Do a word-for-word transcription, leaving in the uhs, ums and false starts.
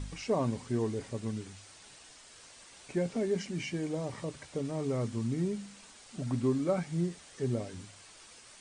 עכשיו אנוכי הולך, אדוני. כי עתה יש לי שאלה אחת קטנה לאדוני, וגדולה היא אליי.